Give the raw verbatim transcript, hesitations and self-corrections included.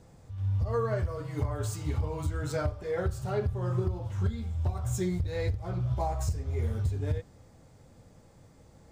Alright, all you R C hosers out there, it's time for a little pre-Boxing Day unboxing here today.